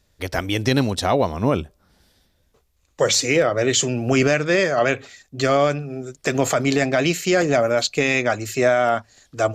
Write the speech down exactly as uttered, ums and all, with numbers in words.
Que también tiene mucha agua, Manuel. Pues sí, a ver, es un muy verde. A ver, yo tengo familia en Galicia y la verdad es que Galicia da